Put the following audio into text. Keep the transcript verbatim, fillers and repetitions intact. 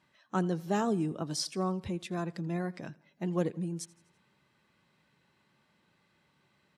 on the value of a strong, patriotic America and what it means.